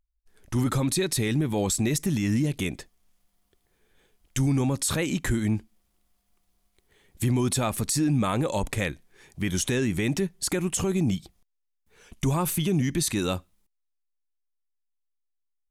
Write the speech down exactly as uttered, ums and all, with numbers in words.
Du vil komme til at tale med vores næste ledige agent. Du er nummer tre i køen. Vi modtager for tiden mange opkald. Vil du stadig vente, skal du trykke ni. Du har fire nye beskeder.